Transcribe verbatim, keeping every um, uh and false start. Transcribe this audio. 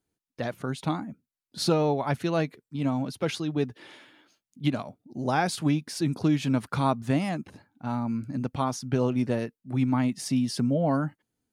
that first time. So I feel like, you know, especially with, you know, last week's inclusion of Cobb Vanth um, and the possibility that we might see some more,